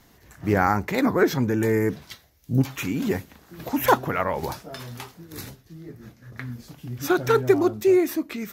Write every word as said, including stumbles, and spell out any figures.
bianche. Eh, ma quelle sono delle bottiglie. Cos'è quella roba? Sono tante bottiglie di succhi.